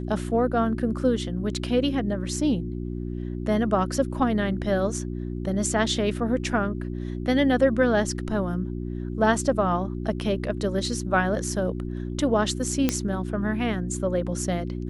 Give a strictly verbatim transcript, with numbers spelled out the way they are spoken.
a foregone conclusion which Katy had never seen. Then a box of quinine pills, then a sachet for her trunk, then another burlesque poem. Last of all, a cake of delicious violet soap to wash the sea smell from her hands, the label said.